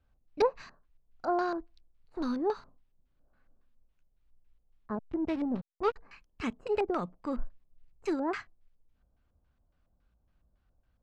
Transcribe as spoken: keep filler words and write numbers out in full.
네? 어, 저요? 아픈 데는 없고, 다친 데도 없고, 좋아.